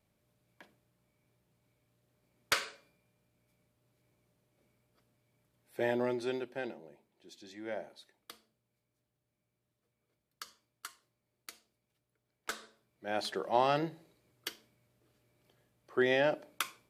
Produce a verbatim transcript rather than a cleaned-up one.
Fan runs independently, just as you ask. Master on. Preamp